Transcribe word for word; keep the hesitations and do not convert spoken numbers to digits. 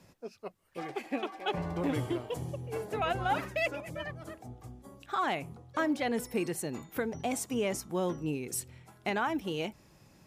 Okay. Okay. Don't make me laugh. Do I love it? Hi, I'm Janice Peterson from S B S World News, and I'm here